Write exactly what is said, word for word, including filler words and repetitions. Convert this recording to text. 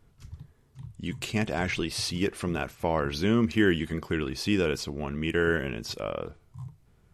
you can't actually see it from that far zoom. Here you can clearly see that it's a one meter and it's uh,